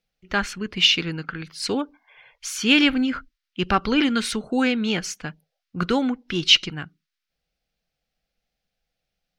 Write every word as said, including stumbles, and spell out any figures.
Таз вытащили на крыльцо, сели в них и поплыли на сухое место, к дому Печкина.